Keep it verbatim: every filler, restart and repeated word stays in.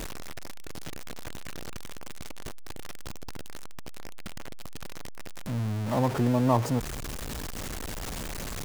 Hmm, ama klimanın altında.